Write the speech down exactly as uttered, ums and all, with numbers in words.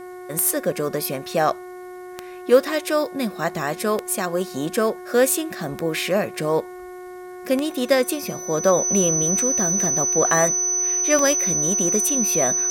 四个州的选票。犹他州、内华达州、夏威夷州和新坎布什尔州。肯尼迪的竞选活动令民主党感到不安，认为肯尼迪的竞选